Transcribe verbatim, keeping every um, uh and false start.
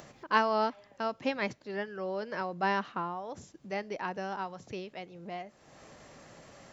I will I will pay my student loan I will buy a house then the other I will save and invest